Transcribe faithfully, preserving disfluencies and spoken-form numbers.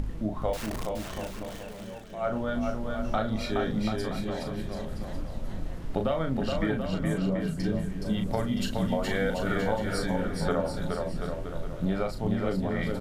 ucho, ucho, ucho. Parłem, ani się na co nie podałem grzbiet, grzbiet i policzki moje rwący wzrok. Nie zasłoniłem mojej